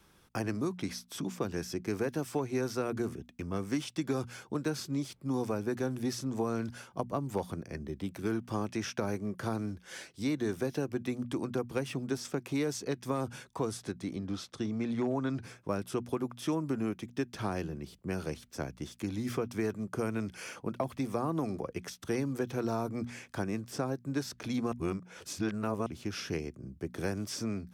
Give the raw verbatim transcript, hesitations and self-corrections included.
Eine möglichst zuverlässige Wettervorhersage wird immer wichtiger, und das nicht nur, weil wir gern wissen wollen, ob am Wochenende die Grillparty steigen kann. Jede wetterbedingte Unterbrechung des Verkehrs etwa kostet die Industrie Millionen, weil zur Produktion benötigte Teile nicht mehr rechtzeitig geliefert werden können. Und auch die Warnung vor Extremwetterlagen kann in Zeiten des Klimawandels Schäden begrenzen.